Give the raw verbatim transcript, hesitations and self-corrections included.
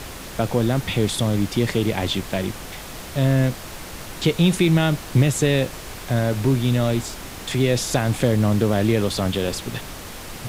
و کلا پرسونالیتی خیلی عجیب غریب که این فیلم هم مثل بوگی نایتس توی سان فرناندو ولی لس آنجلس بوده.